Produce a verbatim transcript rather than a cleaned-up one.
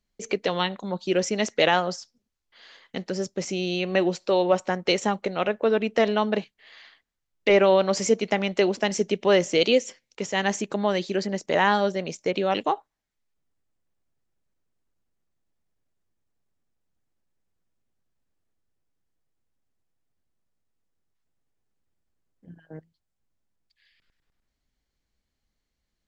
es que toman como giros inesperados. Entonces, pues sí, me gustó bastante esa, aunque no recuerdo ahorita el nombre, pero no sé si a ti también te gustan ese tipo de series, que sean así como de giros inesperados, de misterio o algo.